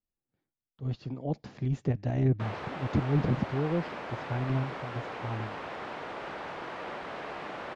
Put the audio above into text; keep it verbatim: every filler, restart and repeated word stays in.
Durch den Ort fließt der Deilbach, er teilt historisch das Rheinland von Westfalen.